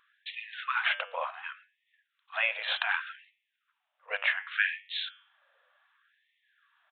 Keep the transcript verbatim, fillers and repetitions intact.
She flashed upon him. Lady Statham, Richard Vance.